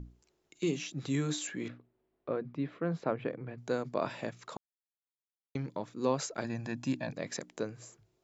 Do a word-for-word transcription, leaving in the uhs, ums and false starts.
Each deals with a different subject matter but have common themes of loss, identity and acceptance.